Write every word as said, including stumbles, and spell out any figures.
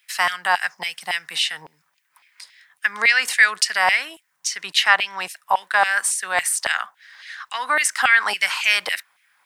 founder of Naked Ambition. I'm really thrilled today to be chatting with Olga Suester. Olga is currently the head of